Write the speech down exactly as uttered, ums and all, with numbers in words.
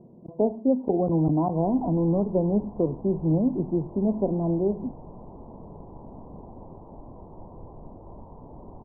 L'espècie fou anomenada en honor de Néstor Kirchner i Cristina Fernández.